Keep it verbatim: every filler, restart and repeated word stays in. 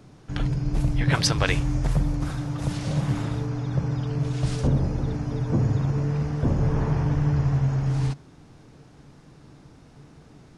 Here comes somebody.